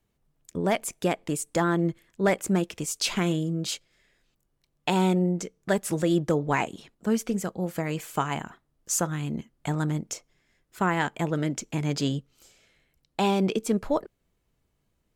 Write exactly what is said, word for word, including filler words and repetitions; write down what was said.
Let's get this done. Let's make this change. And let's lead the way. Those things are all very fire sign element, fire element energy. And it's important